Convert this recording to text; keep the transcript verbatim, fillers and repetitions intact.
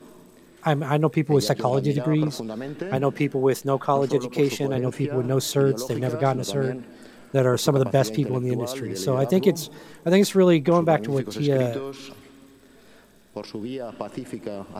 I'm, I know people with psychology degrees. I know people with no college education. I know people with no certs. They've never gotten a cert that are some of the best people in the industry. So I think it's, I think it's really going back to what Tia